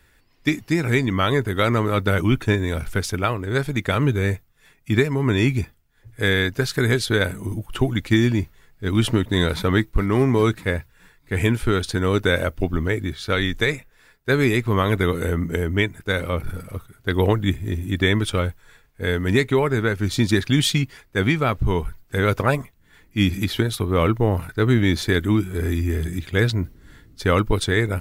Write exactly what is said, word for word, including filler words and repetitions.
Det, det er der egentlig mange, der gør, når der er udklædning og fastelavn. I hvert fald i gamle dage. I dag må man ikke. Øh, der skal det helst være utrolig kedelige øh, udsmykninger, som ikke på nogen måde kan, kan henføres til noget, der er problematisk. Så i dag, der ved jeg ikke, hvor mange der, øh, mænd, der, og, og, der går rundt i, i dametøj. Øh, men jeg gjorde det i hvert fald, synes jeg. Jeg skal lige sige, da vi var på, da jeg var dreng i, i Svenstrup ved Aalborg, der blev vi sæt ud øh, i, i klassen til Aalborg Teater.